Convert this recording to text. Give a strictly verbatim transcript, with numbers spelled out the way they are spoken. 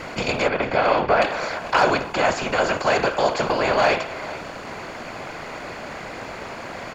he can give it a go, but I would guess he doesn't play, but ultimately, like,